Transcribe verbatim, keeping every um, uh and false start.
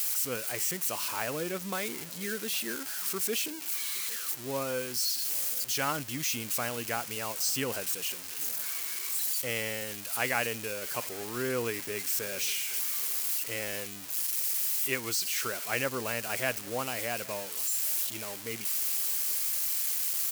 the, I think the highlight of my year this year for fishing was John Bushine finally got me out steelhead fishing. And I got into a couple really big fish, and it was a trip. I never landed. I had one I had about, you know, maybe